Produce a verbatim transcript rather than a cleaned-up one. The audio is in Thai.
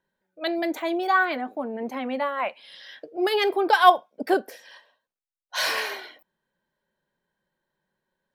มันมันใช้ไม่ได้นะคุณมันใช้ไม่ได้ ไม่งั้นคุณก็เอาคือ